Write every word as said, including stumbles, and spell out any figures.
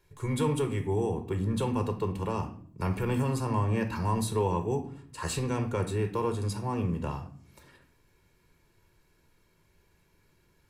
긍정적이고 또 인정받았던 터라 남편의 현 상황에 당황스러워하고 자신감까지 떨어진 상황입니다.